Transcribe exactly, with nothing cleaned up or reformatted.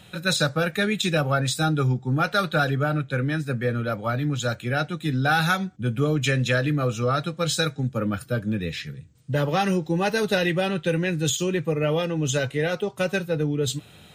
ته سفر کوي چې د افغانستان د حکومت او طالبانو ترمنځ د بین الافغاني مذاکراتو کې لا هم د دوو جنجالي موضوعاتو پر سر کوم پرمختګ نه دی شوی. د افغان حکومت او طالبانو ترمنځ د سولې پر روانو مذاکراتو قطر ته د ولسمشر